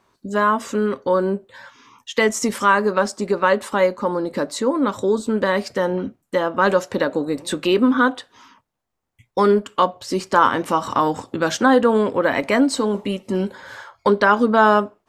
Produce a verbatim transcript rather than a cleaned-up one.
werfen und stellst die Frage, was die gewaltfreie Kommunikation nach Rosenberg denn der Waldorfpädagogik zu geben hat und ob sich da einfach auch Überschneidungen oder Ergänzungen bieten. Und darüber